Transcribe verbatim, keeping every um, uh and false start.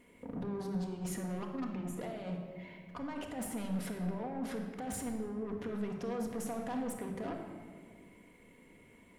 do uso de celular, é, como é que está sendo? Foi bom? Está sendo proveitoso? O pessoal está respeitando?